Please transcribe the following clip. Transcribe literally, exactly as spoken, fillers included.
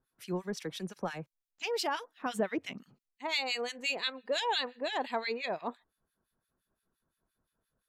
Fuel restrictions apply. Hey, Michelle. How's everything? Hey, Lindsay. I'm good. I'm good. How are you?